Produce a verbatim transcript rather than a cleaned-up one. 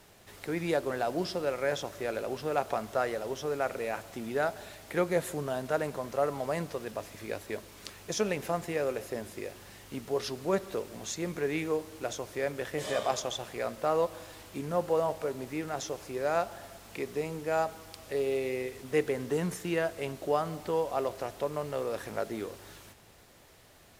que hoy día con el abuso de las redes sociales, el abuso de las pantallas, el abuso de la reactividad, creo que es fundamental encontrar momentos de pacificación. Eso es la infancia y adolescencia. Y por supuesto, como siempre digo, la sociedad envejece a pasos agigantados y no podemos permitir una sociedad que tenga eh, dependencia en cuanto a los trastornos neurodegenerativos.